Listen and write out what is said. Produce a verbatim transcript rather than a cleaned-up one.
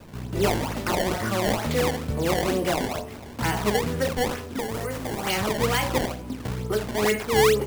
Yes, I'm a collector, living go. Uh, so this is the first store, and I hope you like it. Look forward to